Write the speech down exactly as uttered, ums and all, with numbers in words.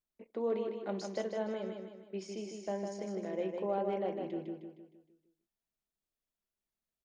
Efektu hori Amsterdamen bizi izan zen garaikoa dela dirudi.